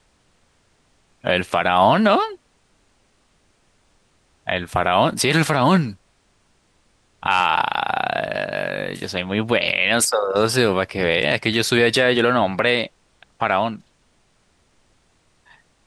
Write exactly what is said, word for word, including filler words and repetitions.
El faraón, ¿no? El faraón, sí, era el faraón. Ah, yo soy muy bueno, socio, para que vea. Es que yo subí allá y yo lo nombré faraón.